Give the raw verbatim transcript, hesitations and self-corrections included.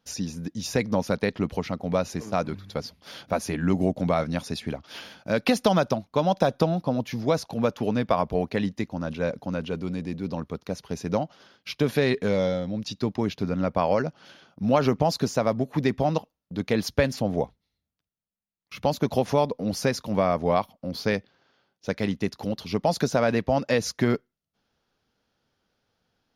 Il, il sait que dans sa tête, le prochain combat, c'est ça de toute façon. Enfin, c'est le gros combat à venir, c'est celui-là. Euh, qu'est-ce que t'en attends ? Comment t'attends ? Comment tu vois ce combat tourner par rapport aux qualités qu'on a déjà, qu'on a déjà données des deux dans le podcast précédent ? Je te fais euh, mon petit topo et je te donne la parole. Moi, je pense que ça va beaucoup dépendre de quel Spence on voit. Je pense que Crawford, on sait ce qu'on va avoir. On sait sa qualité de contre. Je pense que ça va dépendre. Est-ce que